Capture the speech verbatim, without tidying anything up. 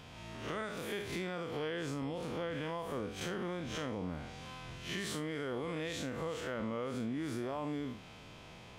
He has ways in the multiplayer demo for the Turbulent Jungle Man. Choose from either Elimination or Push Grab modes and use the all-new